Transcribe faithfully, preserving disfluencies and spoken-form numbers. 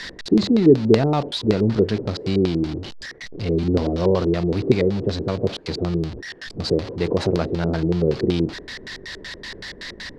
Sí, sí, de de apps, de algún proyecto así, eh, innovador, digamos. Viste que hay muchas startups que son, no sé, de cosas relacionadas al mundo de cripto.